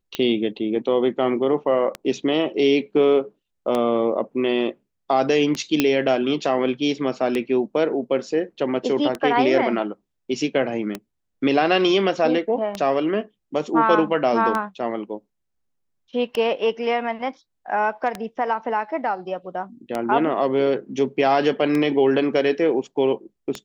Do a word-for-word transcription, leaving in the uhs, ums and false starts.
ठीक है ठीक है, तो अभी काम करो। फ- इसमें एक अ, अपने आधा इंच की लेयर डालनी है चावल की इस मसाले के ऊपर, ऊपर से चम्मच से इसी उठा के एक कढ़ाई लेयर में? बना लो। इसी कढ़ाई में मिलाना नहीं है मसाले ठीक को है। चावल में, बस ऊपर हाँ ऊपर डाल हाँ दो हाँ। चावल को। ठीक है, एक लेयर मैंने अ, कर दी, फैला फैला के डाल दिया पूरा। डाल दिया ना। अब अब जो प्याज अपन ने गोल्डन करे थे उसको, उस